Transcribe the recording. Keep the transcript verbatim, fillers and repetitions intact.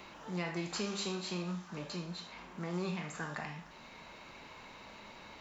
ya they change change change may change many handsome guy